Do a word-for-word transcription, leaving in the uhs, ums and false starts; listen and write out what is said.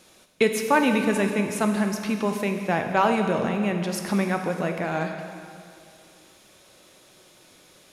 it's funny because I think sometimes people think that value building and just coming up with like a